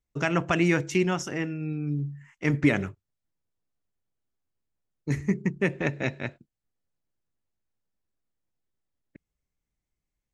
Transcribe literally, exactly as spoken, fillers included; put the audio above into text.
tocar los palillos chinos en, en piano.